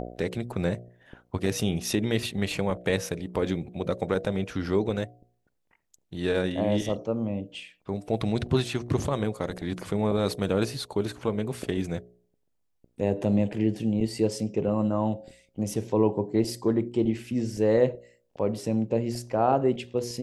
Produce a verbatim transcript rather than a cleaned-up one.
técnico, né? Porque assim, se ele mex- mexer uma peça ali, pode mudar completamente o jogo, né? E É, aí exatamente. foi um ponto muito positivo pro Flamengo, cara. Acredito que foi uma das melhores escolhas que o Flamengo fez, né? É, também acredito nisso, e assim, querendo ou não, como você falou, qualquer escolha que ele fizer pode ser muito arriscada, e tipo assim,